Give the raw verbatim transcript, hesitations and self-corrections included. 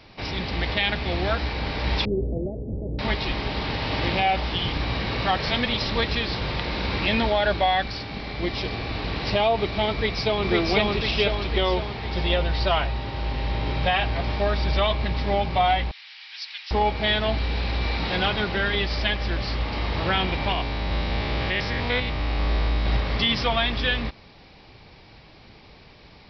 into mechanical work to electrical switching. We have the proximity switches in the water box which tell the concrete cylinder when to shift to go to the other side. That, of course, is all controlled by this control panel and other various sensors around the pump. Basically, diesel engine,